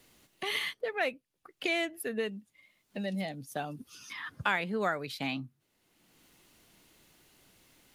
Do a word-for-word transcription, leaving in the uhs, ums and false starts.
They're like kids, and then and then him. So, all right, who are we, Shane?